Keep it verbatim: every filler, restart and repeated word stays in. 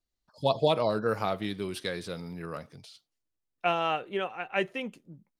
What what order have you those guys in your rankings? Uh, you know, I, I think